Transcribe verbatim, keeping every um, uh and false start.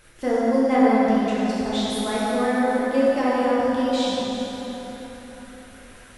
Philip will never endanger his precious life nor ever forgive guiding obligation.